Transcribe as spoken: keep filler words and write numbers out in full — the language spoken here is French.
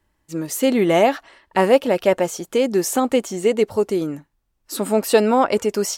cellulaire avec la capacité de synthétiser des protéines. Son fonctionnement était aussi